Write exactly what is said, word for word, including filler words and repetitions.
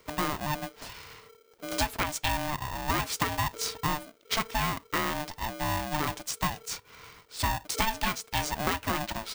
uh, difference in life standards of Czechia and uh, the United States. So today's guest is Michael Andrews.